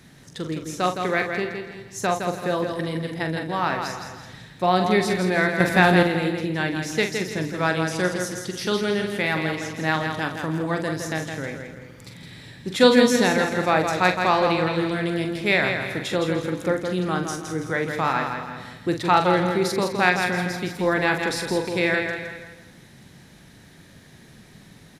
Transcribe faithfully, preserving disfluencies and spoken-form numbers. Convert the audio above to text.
to lead self-directed, self-fulfilled, and independent lives. Volunteers of America, founded in eighteen ninety-six, has been providing services to children and families in Allentown for more than a century. The Children's Center provides high-quality early learning and care for children from thirteen months through grade five, with toddler and preschool classrooms, before and after school care,